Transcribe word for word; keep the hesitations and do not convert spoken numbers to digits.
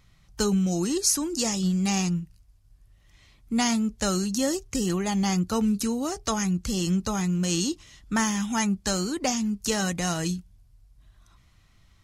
từ mũi xuống giày nàng. Nàng tự giới thiệu là nàng công chúa toàn thiện toàn mỹ mà hoàng tử đang chờ đợi.